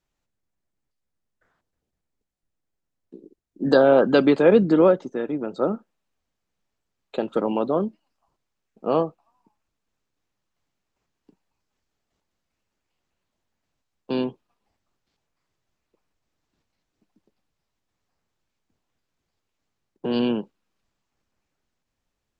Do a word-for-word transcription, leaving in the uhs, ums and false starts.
ده ده بيتعرض دلوقتي تقريبا صح؟ كان في رمضان. اه. امم. امم.